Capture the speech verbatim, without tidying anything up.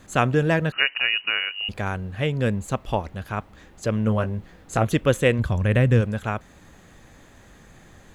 สามเดือนแรกนะมีการให้เงินซัพพอร์ตนะครับจำนวน สามสิบเปอร์เซ็นต์ ของรายได้เดิมนะครับ